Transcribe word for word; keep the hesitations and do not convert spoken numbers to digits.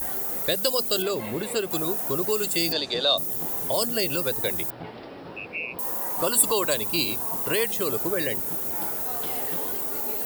పెద్ద మొత్తంలో ముడి సరుకును కొనుగోలు చేయగలిగేలా ఆన్లైన్లో వెతకండి. కలుసుకోవడానికి ట్రేడ్ షోలకు వెళ్ళండి.